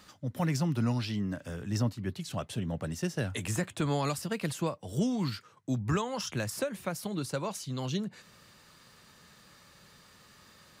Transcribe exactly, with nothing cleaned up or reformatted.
On prend l'exemple de l'angine. Euh, les antibiotiques sont absolument pas nécessaires. Exactement. Alors c'est vrai qu'elle soit rouge ou blanche, la seule façon de savoir si une angine